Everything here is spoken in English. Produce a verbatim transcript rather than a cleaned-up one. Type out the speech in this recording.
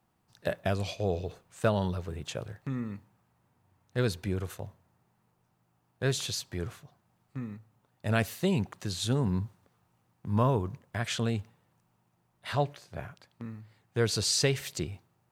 as a whole, fell in love with each other. Hmm. It was beautiful. It was just beautiful. Hmm. And I think the Zoom mode actually helped that. Hmm. There's a safety